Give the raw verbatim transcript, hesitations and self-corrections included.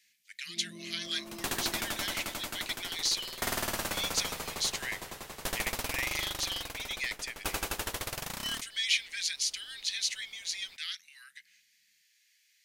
The concert will highlight Warner's internationally recognized song, Beats on One String, and include a hands-on meeting activity. For more information, visit stearns history museum dot org.